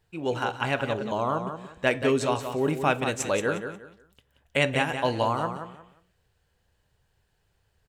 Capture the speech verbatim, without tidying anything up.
will ha- I have an alarm that goes off forty-five minutes later, and that alarm